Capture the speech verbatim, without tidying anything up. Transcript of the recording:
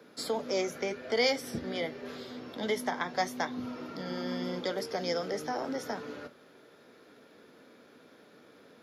Eso es de tres. Miren, ¿dónde está? Acá está. Mm, yo lo escaneé. ¿Dónde está? ¿Dónde está?